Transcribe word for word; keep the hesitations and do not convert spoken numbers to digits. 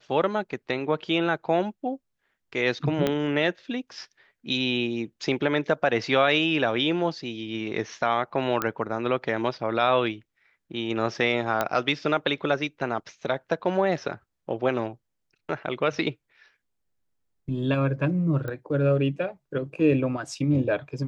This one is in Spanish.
plataforma que tengo aquí en la compu, que es como Ujú. un Netflix, y simplemente apareció ahí y la vimos y estaba como recordando lo que hemos hablado y, y no sé, ¿ha- ¿has visto una película así tan abstracta como esa? O bueno, algo así. La verdad no recuerdo ahorita, creo que lo más similar que se